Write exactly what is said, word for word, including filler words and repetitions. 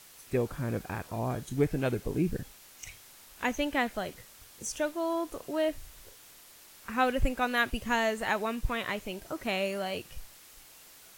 still kind of at odds with another believer. I think I've like struggled with how to think on that, because at one point I think, okay, like